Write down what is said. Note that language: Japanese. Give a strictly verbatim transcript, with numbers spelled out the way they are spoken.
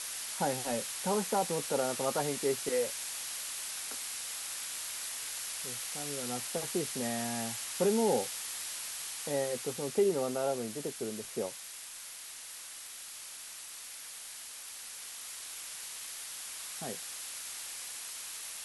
はいはい。倒したと思ったら、なんかまた変形して、スタミナ懐かしいですね。それも、えっと、そのテリーのワンダーランドに出てくるんですよ。はい。